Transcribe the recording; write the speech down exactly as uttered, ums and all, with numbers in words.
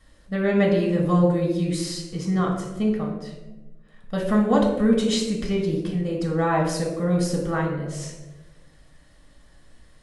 The remedy the vulgar use is not to think on't. But from what brutish stupidity can they derive so gross a blindness?